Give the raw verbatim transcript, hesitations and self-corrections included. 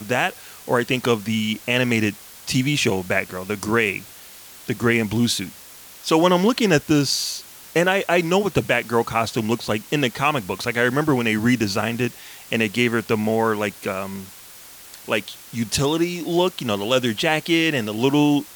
that, or I think of the animated T V show Batgirl, the gray, the gray and blue suit. So when I'm looking at this, and I, I know what the Batgirl costume looks like in the comic books. Like I remember when they redesigned it and it gave it the more like um, like utility look, you know, the leather jacket and the little